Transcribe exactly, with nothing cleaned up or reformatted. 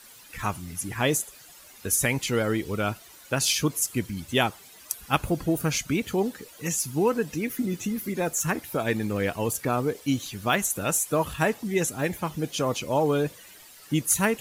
Kavli. Sie heißt The Sanctuary oder das Schutzgebiet. Ja, apropos Verspätung, es wurde definitiv wieder Zeit für eine neue Ausgabe. Ich weiß das, doch halten wir es einfach mit George Orwell. Die Zeit